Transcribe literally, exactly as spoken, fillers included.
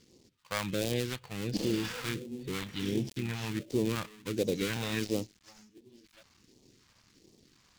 Kwambara neza ku munsi w'ubukwe byongeye kimwe mu bituma bagaragara neza.